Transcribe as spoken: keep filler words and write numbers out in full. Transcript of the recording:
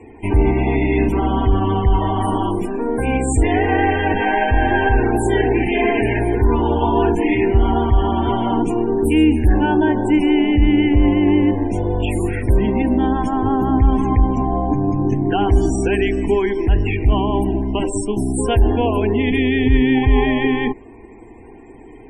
За рекой в ночном пасутся кони.